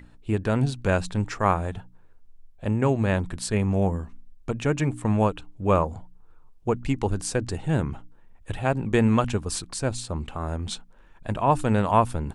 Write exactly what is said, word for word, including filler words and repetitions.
He had done his best and tried, and no man could say more. But judging from what, well, what people had said to him, it hadn't been much of a success sometimes, and often and often